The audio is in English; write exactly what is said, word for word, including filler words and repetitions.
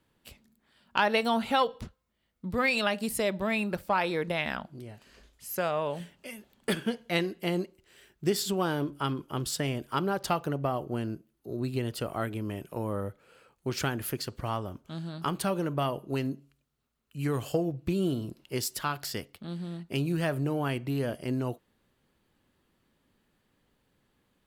Uh, they're going to help bring, like you said, bring the fire down. Yeah. So. And, and, and this is why I'm, I'm, I'm saying, I'm not talking about when we get into an argument or we're trying to fix a problem. Mm-hmm. I'm talking about when your whole being is toxic mm-hmm. and you have no idea and no